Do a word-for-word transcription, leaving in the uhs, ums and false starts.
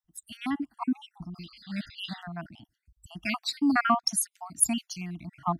and on the only Jewish ceremony. Take action now to support Saint Jude and help